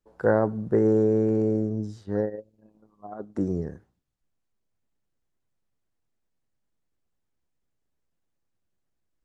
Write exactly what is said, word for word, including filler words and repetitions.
Fica bem geladinha.